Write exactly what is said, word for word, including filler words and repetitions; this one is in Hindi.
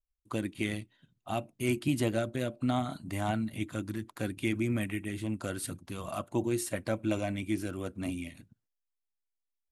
करके आप एक ही जगह पे अपना ध्यान एकाग्रित करके भी मेडिटेशन कर सकते हो। आपको कोई सेटअप लगाने की जरूरत नहीं है।